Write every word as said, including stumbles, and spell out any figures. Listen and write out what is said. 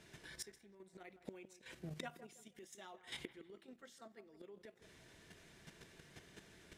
sixteen moons, ninety points. Definitely seek this out if you're looking for something a little different.